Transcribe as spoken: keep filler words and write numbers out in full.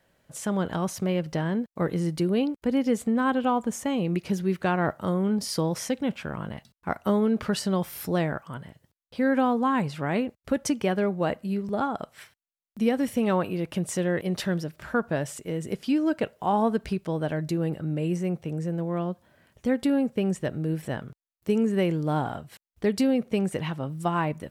someone else may have done or is doing, but it is not at all the same because we've got our own soul signature on it, our own personal flair on it. Here it all lies, right? Put together what you love. The other thing I want you to consider in terms of purpose is if you look at all the people that are doing amazing things in the world, they're doing things that move them, things they love. They're doing things that have a vibe that